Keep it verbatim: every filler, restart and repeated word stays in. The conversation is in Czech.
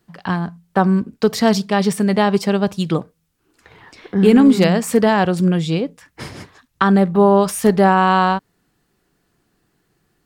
A tam to třeba říká, že se nedá vyčarovat jídlo. Mm. Jenomže se dá rozmnožit, anebo se dá